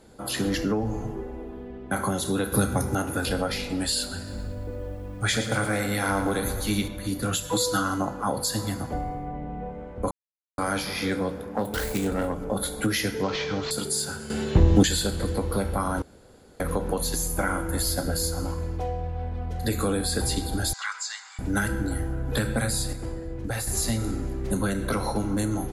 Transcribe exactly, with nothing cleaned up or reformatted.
Příliš dlouho. Nakonec bude klepat na dveře vaší mysli. Vaše pravé já bude chtít být rozpoznáno a oceněno. Váš život odchýlil od tužeb vašeho srdce. Může se toto klepání jako pocit ztráty sebe sama. Kdykoliv se cítíme ztracení, na dně, depresi, bezcení nebo jen trochu mimo,